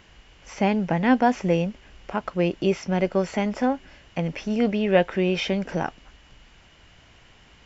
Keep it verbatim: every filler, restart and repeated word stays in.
Saint Barnabas Lane Parkway East Medical Centre and P U B Recreation Club